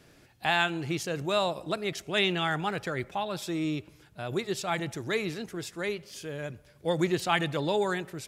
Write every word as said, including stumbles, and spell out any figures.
And he said, well, let me explain our monetary policy. Uh, we decided to raise interest rates, uh, or we decided to lower interest